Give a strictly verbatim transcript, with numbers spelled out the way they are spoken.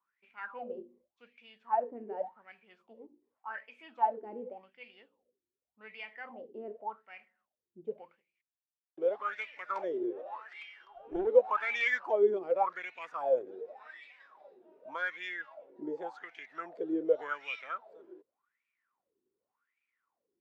लिफाफे में चिट्ठी झारखंड राजभवन भेजती है और इसी जानकारी देने के लिए मीडियाकर्मी एयरपोर्ट पर जुटे थे। मेरे को अभी तक पता नहीं है, मेरे को पता नहीं है कि कोई ऑर्डर मेरे पास आया है। मैं भी मिसेस को ट्रीटमेंट के लिए मैं गया हुआ था।